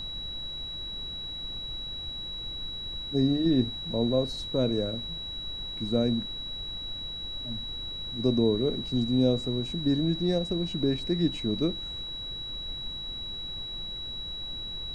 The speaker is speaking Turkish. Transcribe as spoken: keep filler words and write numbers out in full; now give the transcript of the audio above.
İyi iyi. Vallahi süper ya. Güzel. Bu da doğru. İkinci Dünya Savaşı. Birinci Dünya Savaşı beşte geçiyordu.